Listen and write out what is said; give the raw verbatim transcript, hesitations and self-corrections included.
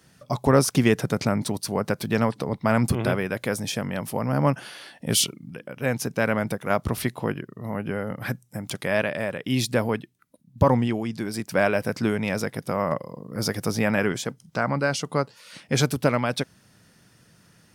akkor az kivéthetetlen cucc volt, tehát ugye ott, ott már nem tudtál uh-huh. védekezni semmilyen formában, és rendszerint erre mentek rá a profik, hogy, hogy hát nem csak erre, erre is, de hogy baromi jó időzítve el lehetett lőni ezeket, a, ezeket az ilyen erősebb támadásokat, és hát utána már csak